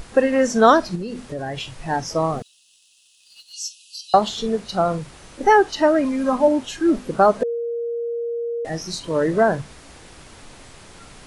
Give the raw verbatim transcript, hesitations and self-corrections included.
But it is not meet that I should pass on exhaustion of tongue without telling you the whole truth about the as the story runs.